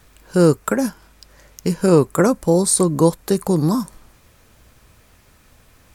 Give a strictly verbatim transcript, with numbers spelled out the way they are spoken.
Høkle. Jeg høkla på så godt jeg kunne.